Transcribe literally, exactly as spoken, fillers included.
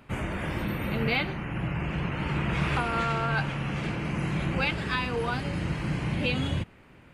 and then uh, when I want him